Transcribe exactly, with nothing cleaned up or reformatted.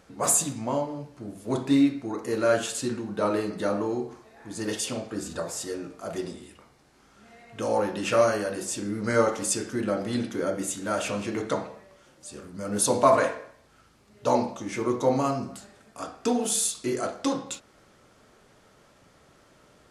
massivement pour voter pour El Hadj Cellou Dalein Diallo aux élections présidentielles à venir. D'ores et déjà, il y a des rumeurs qui circulent en ville que Abbé Sylla a changé de camp. Ces rumeurs ne sont pas vraies. Donc, je recommande à tous et à toutes